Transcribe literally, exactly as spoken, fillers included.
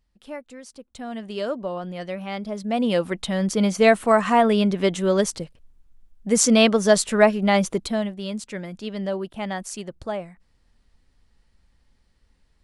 The characteristic tone of the oboe, on the other hand, has many overtones and is therefore highly individualistic. This enables us to recognize the tone of the instrument even though we cannot see the player.